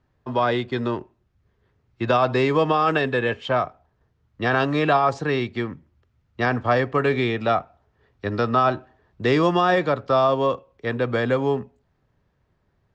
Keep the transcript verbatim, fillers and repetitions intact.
വായിക്കുന്നു, ഇതാ ദൈവമാണ് എൻ്റെ രക്ഷ, ഞാൻ അങ്ങയിൽ ആശ്രയിക്കും, ഞാൻ ഭയപ്പെടുകയില്ല. എന്തെന്നാൽ ദൈവമായ കർത്താവ് എൻ്റെ ബലവും